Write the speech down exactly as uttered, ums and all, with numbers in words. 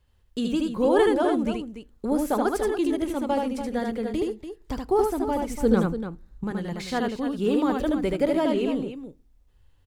ఇది ఘోరంగా ఉంది. ఓ సంవత్సరం కిందట సంపాదించిన దానికంటే తక్కువ సంపాదిస్తున్నాం. మన లక్ష్యాలకు ఏమాత్రం దగ్గరగా లేము.